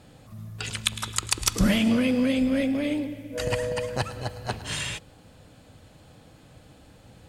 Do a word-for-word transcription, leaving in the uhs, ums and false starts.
Ring, ring, ring, ring, ring.